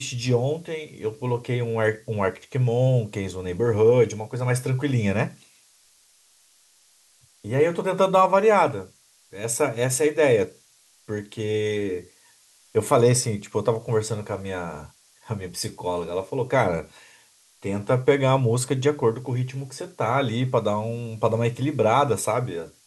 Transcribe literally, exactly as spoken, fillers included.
de ontem eu coloquei um, Ar- um Arctic Monkeys, um Neighborhood, uma coisa mais tranquilinha, né? E aí eu tô tentando dar uma variada. Essa, essa é a ideia. Porque eu falei assim, tipo, eu tava conversando com a minha, a minha psicóloga. Ela falou, cara, tenta pegar a música de acordo com o ritmo que você tá ali, pra dar um, para dar uma equilibrada, sabe?